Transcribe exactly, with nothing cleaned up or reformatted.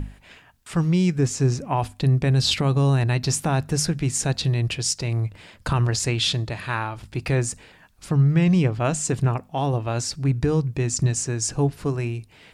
For me, this has often been a struggle, and I just thought this would be such an interesting conversation to have, because for many of us, if not all of us, we build businesses hopefully